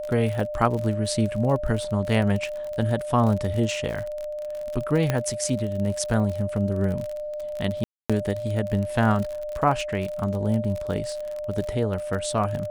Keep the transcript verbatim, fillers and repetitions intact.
Gray had probably received more personal damage than had fallen to his share, but Gray had succeeded in expelling him from the room, and he knew that he had been found prostrate on the landing place where the tailor first saw him.